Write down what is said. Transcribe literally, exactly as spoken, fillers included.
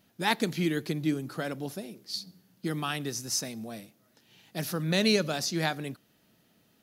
That computer can do incredible things. Your mind is the same way. And for many of us, you have an